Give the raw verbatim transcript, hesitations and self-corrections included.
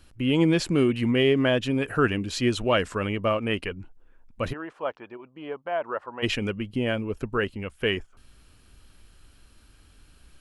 Being in this mood, you may imagine it hurt him to see his wife running about naked, but he reflected it would be a bad reformation that began with the breaking of faith.